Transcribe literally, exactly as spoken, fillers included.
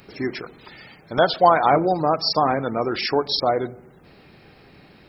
the future. And that's why I will not sign another short-sighted